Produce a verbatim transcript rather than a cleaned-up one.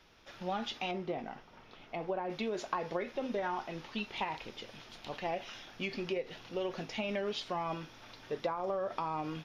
lunch and dinner. And what I do is I break them down and pre-package it. Okay, you can get little containers from the dollar um,